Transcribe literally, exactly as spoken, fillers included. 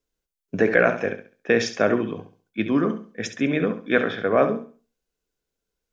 De carácter testarudo y duro, es tímido y reservado.